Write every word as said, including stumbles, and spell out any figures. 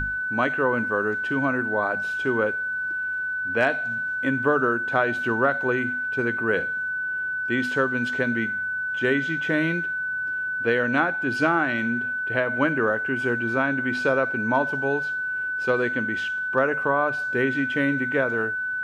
microinverter, two hundred watts to it. That inverter ties directly to the grid. These turbines can be daisy chained. They are not designed to have wind directors. They're designed to be set up in multiples so they can be spread across, daisy chained together.